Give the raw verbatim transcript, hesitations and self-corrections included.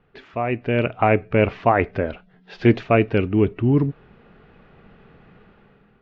Street Fighter Hyper Fighter, Street Fighter due Turbo,